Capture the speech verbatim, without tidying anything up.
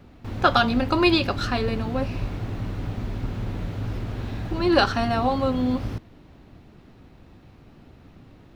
แต่ตอนนี้มันก็ไม่ดีกับใครเลยนะเว้ยกูไม่เหลือใครแล้วว่ามึง